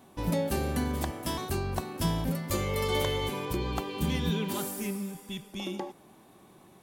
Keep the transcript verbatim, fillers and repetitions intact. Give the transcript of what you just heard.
Milmasin pipi